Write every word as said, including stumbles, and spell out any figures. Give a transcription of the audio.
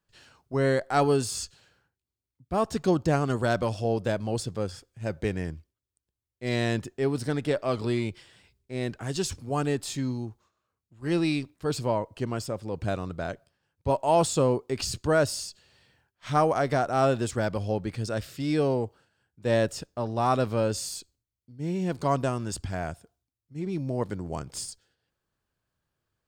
where I was about to go down a rabbit hole that most of us have been in. And it was going to get ugly. And I just wanted to really, first of all, give myself a little pat on the back, but also express how I got out of this rabbit hole, because I feel that a lot of us may have gone down this path, maybe more than once.